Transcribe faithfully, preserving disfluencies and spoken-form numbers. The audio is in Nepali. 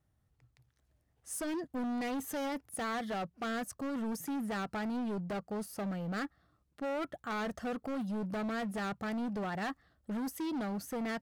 सन् उन्नाइस सय चार र पाँचको रुसी-जापानी युद्धको समयमा पोर्ट आर्थरको युद्धमा जापानीद्वारा रुसी नौसेना